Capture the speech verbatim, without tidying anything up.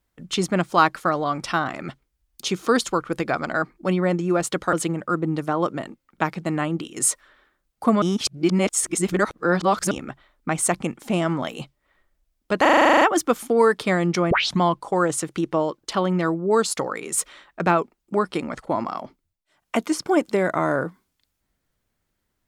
she's been a flack for a long time. She first worked with the governor when he ran the U S Department of Housing and Urban Development back in the nineties. My second family. But that was before Karen joined a small chorus of people telling their war stories about working with Cuomo. At this point, there are